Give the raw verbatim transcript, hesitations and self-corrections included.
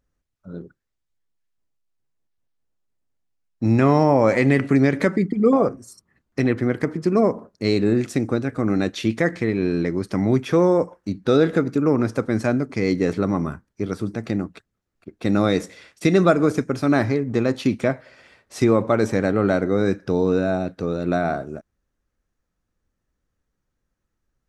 No, en el primer capítulo, en el primer capítulo, él se encuentra con una chica que le gusta mucho y todo el capítulo uno está pensando que ella es la mamá y resulta que no, que, que no es. Sin embargo, este personaje de la chica sí va a aparecer a lo largo de toda, toda la, la-